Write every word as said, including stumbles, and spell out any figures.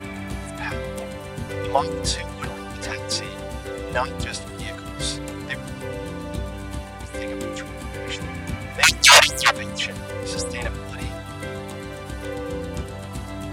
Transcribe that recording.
Mark two will be taxi, not just vehicles. They will think about transportation, sustainability.